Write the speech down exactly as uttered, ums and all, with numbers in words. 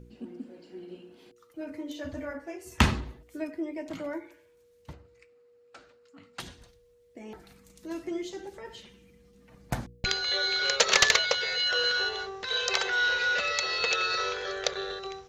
For eternity. Lou, can you shut the door, please? Lou, can you get the door? Thank you. Lou, can you shut the fridge?